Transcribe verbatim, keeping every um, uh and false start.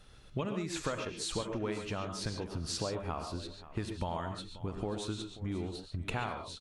One of these freshets swept away John Singleton's slave houses, his barns with horses, mules, and cows.